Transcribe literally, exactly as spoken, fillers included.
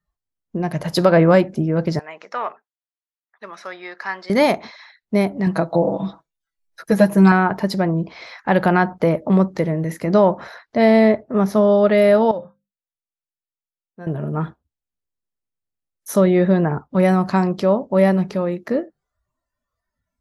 なんか立場が弱いっていうわけじゃないけど、でもそういう感じで、ね、なんかこう、複雑な立場にあるかなって思ってるんですけど、で、まあそれを、なんだろうな、そういうふうな親の環境、親の教育